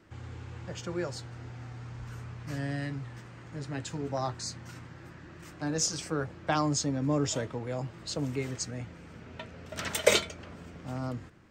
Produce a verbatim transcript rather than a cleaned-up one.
extra wheels. And there's my toolbox. Now this is for balancing a motorcycle wheel. Someone gave it to me. Um,